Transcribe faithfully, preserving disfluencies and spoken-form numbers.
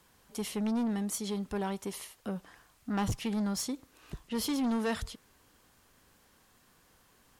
féminine, même si j'ai une polarité f- euh, masculine aussi. Je suis une ouverture.